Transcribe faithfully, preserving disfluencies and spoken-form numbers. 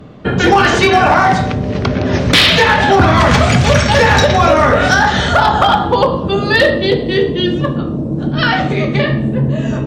Do you want to see what hurts? That's what hurts! That's what hurts! Oh, please! I can't.